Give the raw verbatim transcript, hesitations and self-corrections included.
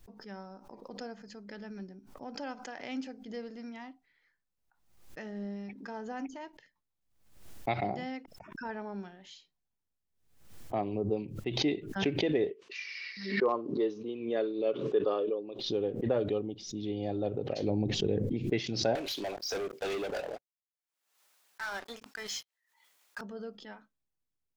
Yok ya, o, o tarafa çok gelemedim. O tarafta en çok gidebildiğim yer e, Gaziantep, bir Aha, de Kahramanmaraş. anladım. Peki Türkiye'de şu an gezdiğin yerler de dahil olmak üzere, bir daha görmek isteyeceğin yerler de dahil olmak üzere ilk beşini sayar mısın bana sebepleriyle beraber? Ha, ilk beş Kapadokya,